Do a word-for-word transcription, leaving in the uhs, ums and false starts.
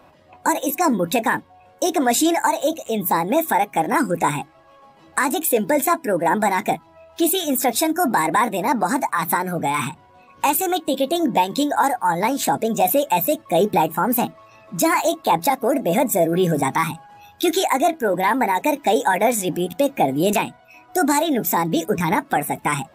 और इसका मुख्य काम एक मशीन और एक इंसान में फर्क करना होता है। आज एक सिंपल सा प्रोग्राम बनाकर किसी इंस्ट्रक्शन को बार बार देना बहुत आसान हो गया है। ऐसे में टिकटिंग, बैंकिंग और ऑनलाइन शॉपिंग जैसे ऐसे कई प्लेटफॉर्म्स हैं जहां एक कैप्चा कोड बेहद जरूरी हो जाता है, क्योंकि अगर प्रोग्राम बनाकर कई ऑर्डर्स रिपीट पे कर दिए जाएं तो भारी नुकसान भी उठाना पड़ सकता है।